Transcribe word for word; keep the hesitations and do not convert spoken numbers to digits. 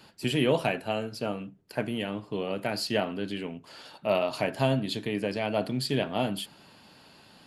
其实也有海滩，像太平洋和大西洋的这种呃海滩，你是可以在加拿大东西两岸去。